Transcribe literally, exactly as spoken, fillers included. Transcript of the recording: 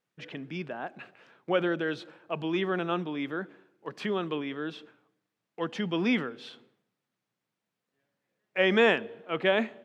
can be that, whether there's a believer and an unbeliever, or two unbelievers, or two believers. Amen, okay?